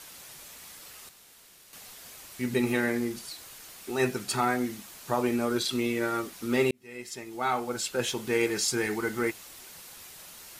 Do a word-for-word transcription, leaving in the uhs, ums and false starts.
you've been here any length of time, you've probably noticed me uh, many days saying, wow, what a special day it is today. What a great